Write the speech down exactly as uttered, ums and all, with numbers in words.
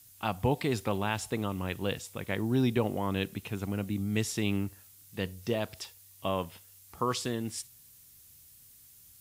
uh, bokeh is the last thing on my list. Like, I really don't want it because I'm going to be missing the depth of persons,